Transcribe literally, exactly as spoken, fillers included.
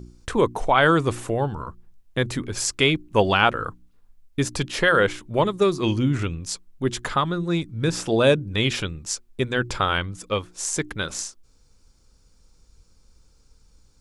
To acquire the former and to escape the latter is to cherish one of those illusions which commonly misled nations in their times of sickness.